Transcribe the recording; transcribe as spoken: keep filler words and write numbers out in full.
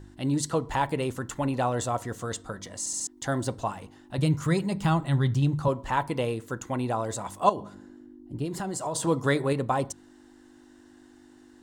and use code PACKADAY for twenty dollars off your first purchase. Terms apply. Again, create an account and redeem code PACKADAY for twenty dollars off. Oh, and Game Time is also a great way to buy t-